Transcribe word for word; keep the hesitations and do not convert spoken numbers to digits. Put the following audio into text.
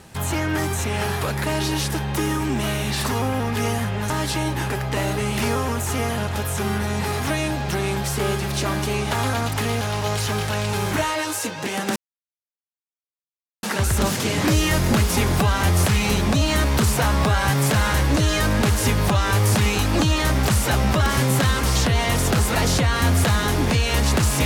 В темноте покажи, что ты умеешь. В клубе ночи, когда льются пацаны. Ring, ring, все девчонки открыл шампейн. Правил себе на кроссовки. Нет мотивации, нет тусоваться. Нет мотивации, нет тусоваться. В шесть возвращаться.